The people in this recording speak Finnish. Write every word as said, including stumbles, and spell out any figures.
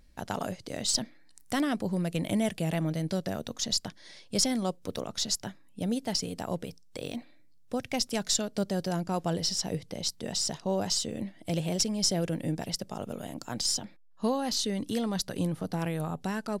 taloyhtiöissä. Tänään puhummekin energiaremontin toteutuksesta ja sen lopputuloksesta ja mitä siitä opittiin. Podcast-jakso toteutetaan kaupallisessa yhteistyössä H S Y:n eli Helsingin seudun ympäristöpalvelujen kanssa. H S Y:n ilmastoinfo tarjoaa pääkaupunkiseudun